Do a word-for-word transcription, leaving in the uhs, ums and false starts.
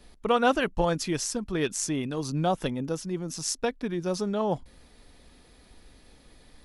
But on other points he is simply at sea, knows nothing, and doesn't even suspect that he doesn't know.